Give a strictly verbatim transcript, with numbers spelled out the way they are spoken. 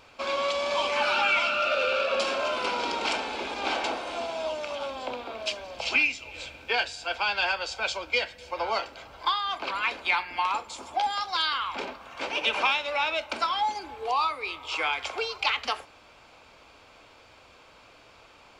Weasels. Yes, I find I have a special gift for the work. All right, you mugs, fall out. Did you find the rabbit? Don't worry, Judge. We got the